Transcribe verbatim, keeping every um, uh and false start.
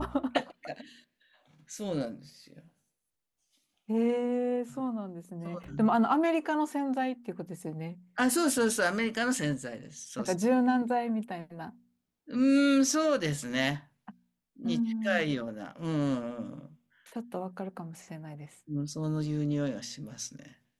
そうなんですよ。へえ、そうなんですね。でも、あの、アメリカの洗剤っていうことですよね。あ、そうそうそう、アメリカの洗剤です。そなんかうそ柔軟剤みたいな。う。うーん、そうですね。うに近いん。ような。うん。ちょっとわかるかもしれないです。うん、そういう匂いがしますね。